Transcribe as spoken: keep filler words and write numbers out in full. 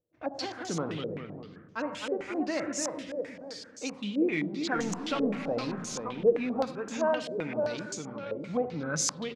A testimony. And it's simply this. It's you telling something that you have personally witnessed